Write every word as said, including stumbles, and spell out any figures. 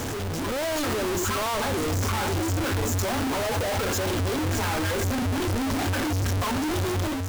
really, really small groups. I like that. There's only eight towers.